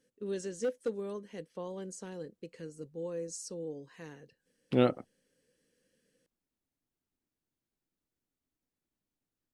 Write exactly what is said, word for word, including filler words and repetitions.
It was as if the world had fallen silent because the boy's soul had. Ja.